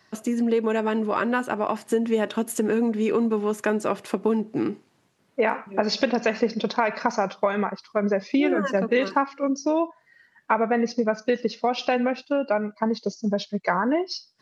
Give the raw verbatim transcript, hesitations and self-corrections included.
aus diesem Leben oder wann woanders, aber oft sind wir ja trotzdem irgendwie unbewusst ganz oft verbunden. Ja, also ich bin tatsächlich ein total krasser Träumer. Ich träume sehr viel ja, und sehr bildhaft und so. Aber wenn ich mir was bildlich vorstellen möchte, dann kann ich das zum Beispiel gar nicht.